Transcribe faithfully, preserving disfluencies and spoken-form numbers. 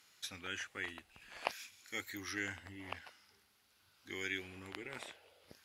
дальше поедет. Как и уже и говорил много раз,